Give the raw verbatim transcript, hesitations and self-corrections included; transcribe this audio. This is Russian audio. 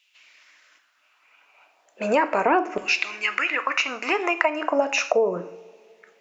Меня порадовало, что у меня были очень длинные каникулы от школы.